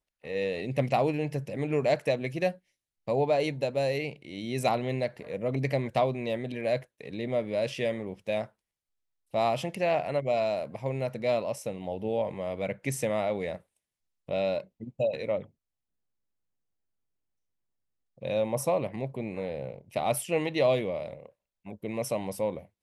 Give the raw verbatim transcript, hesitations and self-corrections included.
آه، انت متعود ان انت تعمل له رياكت قبل كده، فهو بقى يبدأ بقى ايه يزعل منك. الراجل ده كان متعود ان يعمل لي رياكت، ليه ما بيبقاش يعمل وبتاع. فعشان كده انا ب- بحاول ان أنا اتجاهل اصلا الموضوع، ما بركزش معاه قوي يعني. فانت ايه رايك؟ آه، مصالح ممكن، آه، في على السوشيال ميديا ايوه، ممكن مثلا مصالح.